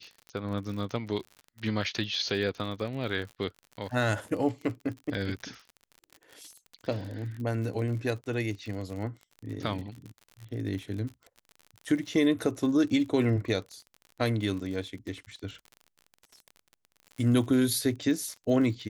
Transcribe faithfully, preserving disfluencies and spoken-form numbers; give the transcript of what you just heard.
Tanımadığın adam bu bir maçta yüz sayı atan adam var ya bu. O. Ha, o. Evet. Tamam. Ben de olimpiyatlara geçeyim o zaman. Bir tamam. Şey değişelim. Türkiye'nin katıldığı ilk olimpiyat hangi yılda gerçekleşmiştir? bin dokuz yüz sekiz, on iki,